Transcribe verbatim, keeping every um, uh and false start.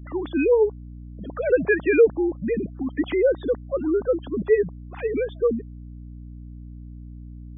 రోజుల్లో దుకాణం తెరిచేలోపు నేను పూర్తి చేయాల్సిన పనులు తలుచుకుంటే భయం వేస్తోంది.